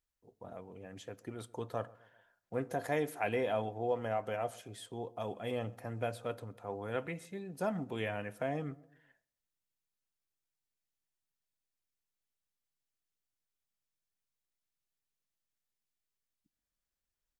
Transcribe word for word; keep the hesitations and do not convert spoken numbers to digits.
أو يعني مش هتجيب سكوتر وانت خايف عليه، او هو ما بيعرفش يسوق، او ايا كان بقى سواقته متهورة، بيشيل ذنبه يعني، فاهم؟